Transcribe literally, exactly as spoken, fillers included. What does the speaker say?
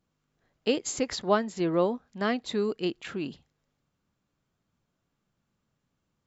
eight six one Zero nine two eight three